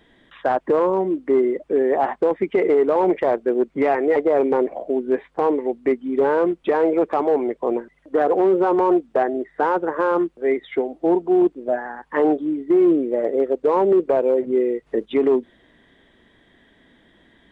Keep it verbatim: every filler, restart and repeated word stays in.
صدام به اهدافی که اعلام کرده بود، یعنی اگر من خوزستان رو بگیرم جنگ رو تمام میکنم. در اون زمان بنی صدر هم رئیس جمهور بود و انگیزه‌ای و اقدامی برای جلوگیری